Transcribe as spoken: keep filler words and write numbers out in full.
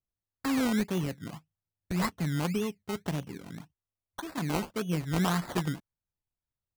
Ale je mi to jedno. Ja ten mobil potrebujem. Koho mieste dnes nemá chyby.